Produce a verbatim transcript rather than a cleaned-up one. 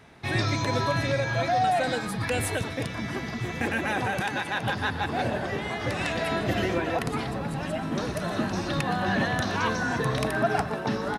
Que mejor se hubiera traído la sala de su casa.